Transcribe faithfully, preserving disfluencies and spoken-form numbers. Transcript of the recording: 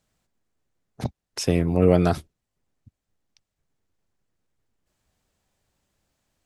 Sí, muy buena.